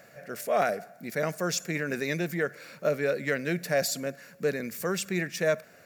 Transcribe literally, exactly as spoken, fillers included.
chapter five. You found First Peter near the end of your, of your New Testament, but in First Peter chapter